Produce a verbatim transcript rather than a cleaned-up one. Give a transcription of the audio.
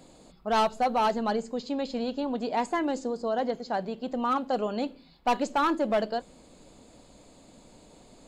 और आप सब आज हमारी इस खुशी में शरीक हैं। मुझे ऐसा महसूस हो रहा है जैसे शादी की तमाम तर रौनक पाकिस्तान से बढ़कर